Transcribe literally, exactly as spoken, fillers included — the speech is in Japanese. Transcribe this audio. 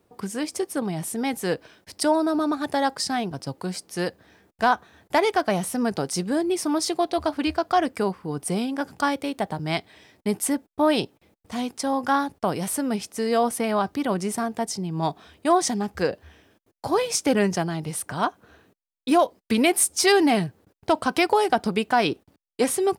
崩しつつも休めず不調のまま働く社員が続出が、誰かが休むと自分にその仕事が降りかかる恐怖を全員が抱えていたため、熱っぽい、体調がと休む必要性をアピるおじさんたちにも容赦なく、恋してるんじゃないですかよ、微熱中年と掛け声が飛び交い、休む